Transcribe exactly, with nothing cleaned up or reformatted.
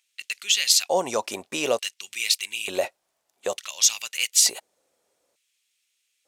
että kyseessä on jokin piilotettu viesti niille, jotka osaavat etsiä.